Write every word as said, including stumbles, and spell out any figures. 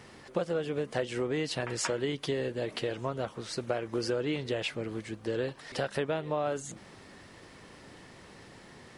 با توجه به تجربه چند ساله‌ای که در کرمان در خصوص برگزاری این جشنواره وجود داره، تقریبا ما از